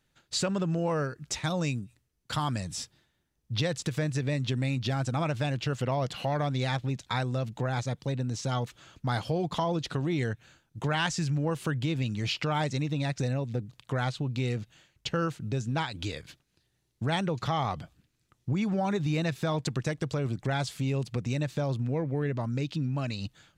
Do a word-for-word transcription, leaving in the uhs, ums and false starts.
some of the more telling comments. Jets defensive end Jermaine Johnson. I'm not a fan of turf at all. It's hard on the athletes. I love grass. I played in the South my whole college career. Grass is more forgiving. Your strides, anything accidental, the grass will give. Turf does not give. Randall Cobb. We wanted the N F L to protect the players with grass fields, but the N F L is more worried about making money